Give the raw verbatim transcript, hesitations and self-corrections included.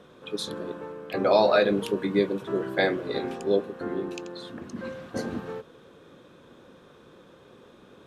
participate, and all items will be given to her family and local communities.